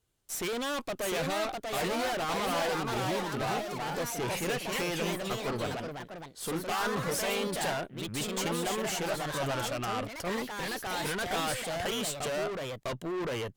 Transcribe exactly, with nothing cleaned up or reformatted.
सेनापतयः अलिय रामरायं गृहीत्वा तस्य शिरच्छेदम् अकुर्वन्। सुल्तान् हुसैन् च विच्छिन्नं शिरः प्रदर्शनार्थं ऋणकाष्ठैश्च अपूरयत्।